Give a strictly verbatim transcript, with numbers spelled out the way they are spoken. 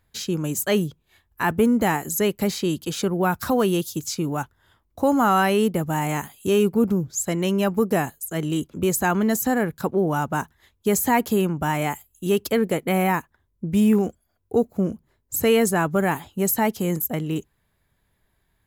harshe mai tsayi, abin da zai kashe ƙishirwa kawai yake cewa. Komawa ya yi da baya, ya yi gudu, sannan ya buga tsalle, bai samu nasarar kaɓowa ba, ya sake yin baya, ya ƙirga ɗaya, biyu, uku, sai ya zabura, ya sake yin tsalle.